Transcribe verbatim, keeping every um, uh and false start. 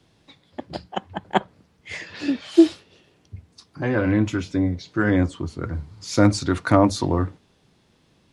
I had an interesting experience with a sensitive counselor.